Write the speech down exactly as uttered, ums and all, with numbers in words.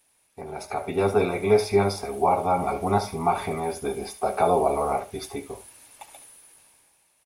En las capillas de la iglesia se guardan algunas imágenes de destacado valor artístico.